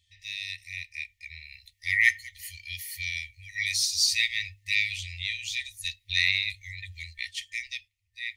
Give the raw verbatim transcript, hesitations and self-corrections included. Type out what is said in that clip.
a record for, of uh, more or less seven thousand users that play only one match. And the